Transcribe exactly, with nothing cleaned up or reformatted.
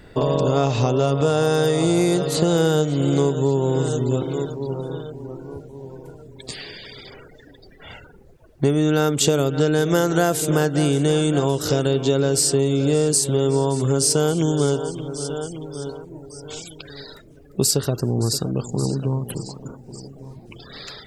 أهل بيت النبوة. نمیدونم چرا دل من رفت مدینه. این آخر جلسه اسم امام حسن اومد. دو سه خط امام حسن بخونم و دعاتون کنم.